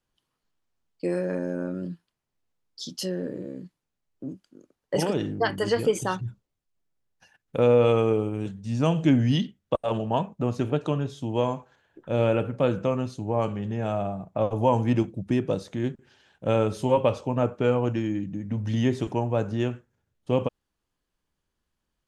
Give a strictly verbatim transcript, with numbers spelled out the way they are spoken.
Que qui te est-ce que Ouais, tu as il tu as déjà fait ça? Heu, disons que oui, par moment. Donc c'est vrai qu'on est souvent, heu, la plupart du temps, on est souvent amené à à avoir envie de couper parce que, heu, soit parce qu'on a peur de de d'oublier ce qu'on va dire, soit